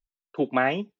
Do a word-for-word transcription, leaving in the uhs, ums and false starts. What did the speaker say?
ถูกไหม